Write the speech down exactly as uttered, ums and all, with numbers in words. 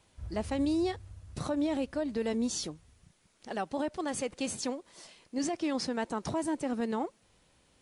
La famille, première école de la mission. Alors, pour répondre à cette question, nous accueillons ce matin trois intervenants.